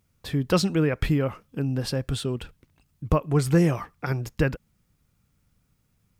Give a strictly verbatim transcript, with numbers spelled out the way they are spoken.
who doesn't really appear in this episode, but was there and did